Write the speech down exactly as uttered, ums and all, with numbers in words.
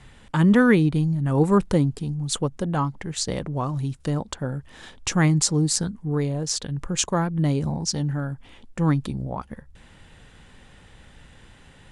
Undereating and overthinking was what the doctor said while he felt her translucent wrist and prescribed nails in her drinking water.